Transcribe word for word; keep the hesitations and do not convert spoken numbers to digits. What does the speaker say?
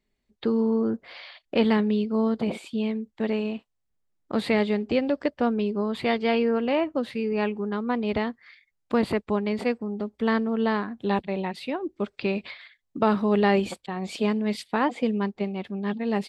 tú, el amigo de siempre. O sea, yo entiendo que tu amigo se haya ido lejos y de alguna manera pues se pone en segundo plano la, la relación, porque bajo la distancia no es fácil mantener una relación